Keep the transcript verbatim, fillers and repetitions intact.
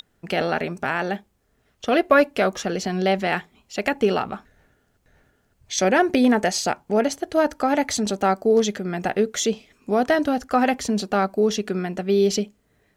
kellarin päälle. Se oli poikkeuksellisen leveä sekä tilava. Sodan piinatessa vuodesta tuhatkahdeksansataakuusikymmentäyksi vuoteen tuhatkahdeksansataakuusikymmentäviisi